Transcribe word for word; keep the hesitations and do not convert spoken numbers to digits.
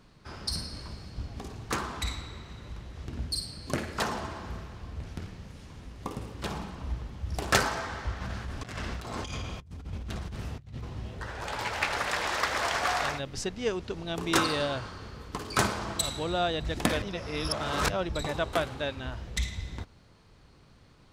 Dan bersedia untuk mengambil uh, bola yang dilakukan ini elok uh, di bahagian hadapan dan uh,